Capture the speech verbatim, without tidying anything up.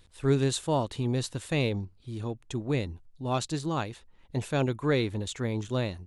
Through this fault he missed the fame he hoped to win, lost his life, and found a grave in a strange land.